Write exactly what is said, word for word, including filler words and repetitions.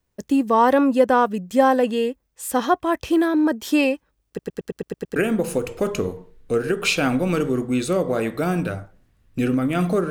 प्रतिवारं यदा विद्यालये सहपाठिनां मध्ये Rurembo Fort Portal, oruri kushangwa muri burugwiza wa Uganda, ni rumanywa nko